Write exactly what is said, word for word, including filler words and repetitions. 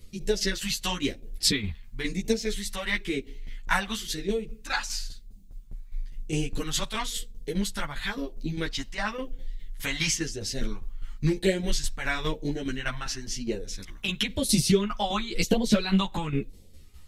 bendita sea su historia. Sí. Bendita sea su historia que algo sucedió y tras. Eh, con nosotros hemos trabajado y macheteado, felices de hacerlo. Nunca hemos esperado una manera más sencilla de hacerlo. ¿En qué posición hoy estamos hablando con